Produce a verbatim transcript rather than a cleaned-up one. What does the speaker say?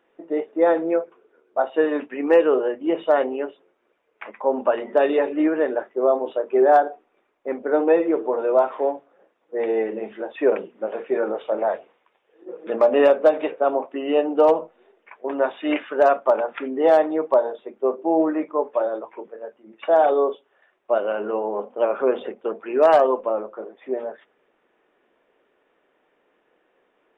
Este año va a ser el primero de diez años con paritarias libres en las que vamos a quedar en promedio por debajo de la inflación, me refiero a los salarios. De manera tal que estamos pidiendo una cifra para fin de año, para el sector público, para los cooperativizados, para los trabajadores del sector privado, para los que reciben